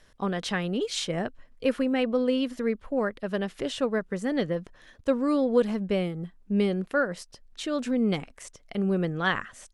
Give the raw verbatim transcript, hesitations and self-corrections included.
On a Chinese ship, if we may believe the report of an official representative, the rule would have been men first, children next, and women last.